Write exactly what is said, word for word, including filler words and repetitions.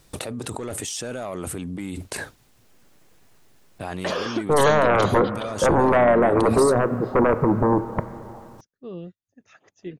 بتحب تاكلها في الشارع ولا في البيت؟ يعني قول لي بتفضل تاخد بقى لا لا، شاورما ولا اللي هي بيحب كلها في البيت. اسكت ضحكتي.